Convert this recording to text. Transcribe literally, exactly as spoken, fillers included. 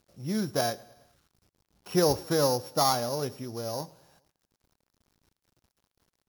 use that kill Phil style, if you will.